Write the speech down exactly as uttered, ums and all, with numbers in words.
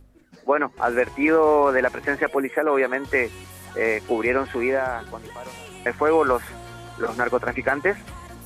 Bueno, advertido de la presencia policial, obviamente eh, cubrieron su vida con disparos de fuego los, los narcotraficantes.